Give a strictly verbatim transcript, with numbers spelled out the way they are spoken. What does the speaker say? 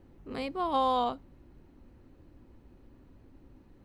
ไม่พอ